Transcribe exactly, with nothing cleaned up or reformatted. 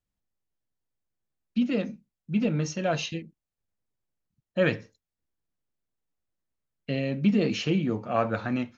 Bir de bir de mesela şey, evet, e, bir de şey yok abi, hani